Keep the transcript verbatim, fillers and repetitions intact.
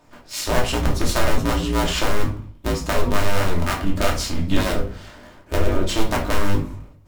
Słabszy procesor z możliwością instalowania aplikacji gier, czy taką